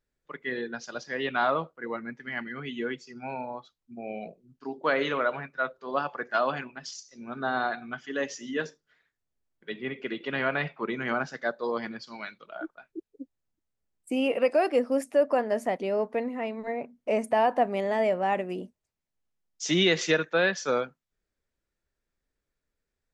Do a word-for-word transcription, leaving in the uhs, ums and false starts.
porque la sala se había llenado, pero igualmente mis amigos y yo hicimos como un truco ahí, logramos entrar todos apretados en una, en una, en una fila de sillas. Creí que, creí que nos iban a descubrir, nos iban a sacar todos en ese momento, la verdad. Sí, recuerdo que justo cuando salió Oppenheimer estaba también la de Barbie. Sí, es cierto eso.